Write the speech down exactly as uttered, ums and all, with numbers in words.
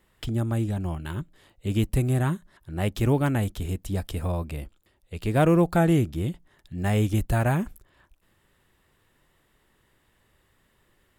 kinya maiganona, ĩgĩteng'era na ĩkĩrũga na ĩkĩhĩtia kĩhonge. Ĩkĩgarũrũka rĩngĩ na ĩgĩtara